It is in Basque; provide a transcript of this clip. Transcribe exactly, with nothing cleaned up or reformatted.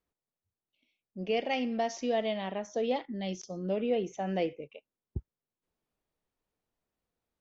Gerra-inbasioaren arrazoia nahiz ondorioa izan daiteke.